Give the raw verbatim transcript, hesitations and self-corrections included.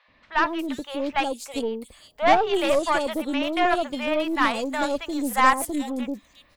Plug into cage-like street. There he lay for the remainder of the very night, nursing his wrath and wounded